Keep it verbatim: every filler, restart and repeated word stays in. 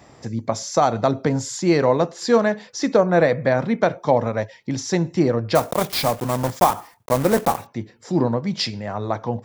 di passare dal pensiero all'azione, si tornerebbe a ripercorrere il sentiero già tracciato un anno fa, quando le parti furono vicine alla conclusione.